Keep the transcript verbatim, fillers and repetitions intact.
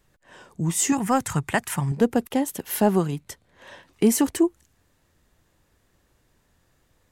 ou sur votre plateforme de podcast favorite. Et surtout,